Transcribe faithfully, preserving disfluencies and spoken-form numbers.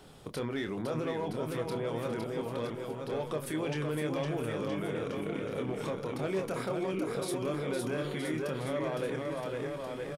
وتمرير. وماذا لو أوقف نتنياهو هذه الخطة توقف في وجه من يدعمون هذا المخطط؟ هل يتحول الصدام إلى داخلي تنهار عليه؟